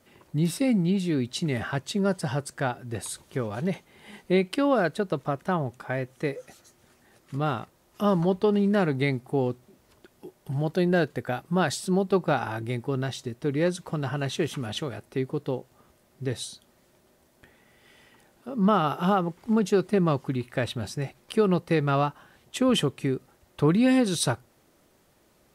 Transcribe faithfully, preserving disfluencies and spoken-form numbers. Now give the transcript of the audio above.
にせんにじゅういちねんはちがつはつかです。今日はね、えー、今日はちょっとパターンを変えて、まあ、あ元になる原稿、元になるっていうか、まあ質問とか原稿なしで、とりあえずこんな話をしましょうやっていうことです。まあ、あもう一度テーマを繰り返しますね。今日のテーマは、長所きゅう、とりあえずさ